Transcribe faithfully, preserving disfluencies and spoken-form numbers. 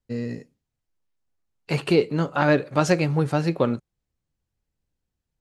Eh, es que, no, a ver, pasa que es muy fácil cuando